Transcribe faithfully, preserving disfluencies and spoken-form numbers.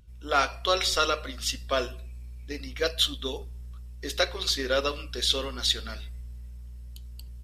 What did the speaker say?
La actual sala principal de Nigatsu-dō está considerada un tesoro nacional.